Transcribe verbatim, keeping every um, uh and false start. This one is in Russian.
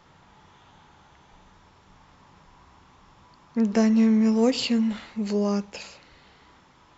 даня милохин влад